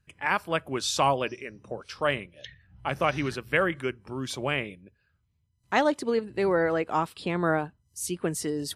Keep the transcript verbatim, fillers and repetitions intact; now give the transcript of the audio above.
Affleck was solid in portraying it. I thought he was a very good Bruce Wayne. I like to believe that they were like off-camera sequences